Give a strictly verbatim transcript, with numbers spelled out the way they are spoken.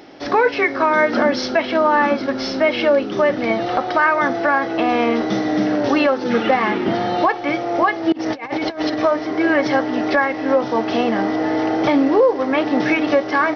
Scorcher cars are specialized with special equipment, a plower in front and wheels in the back. What, this, what these gadgets are supposed to do is help you drive through a volcano. And woo, we're making pretty good time.